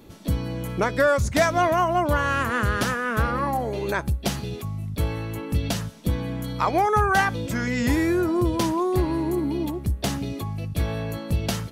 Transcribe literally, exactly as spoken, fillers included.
Now girls gather all around. I wanna rap to you.